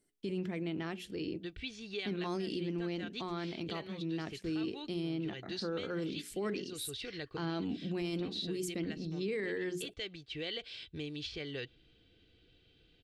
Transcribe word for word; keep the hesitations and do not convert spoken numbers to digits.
getting pregnant naturally. And Molly even went on and got pregnant naturally in her early forties. Um, when we spent years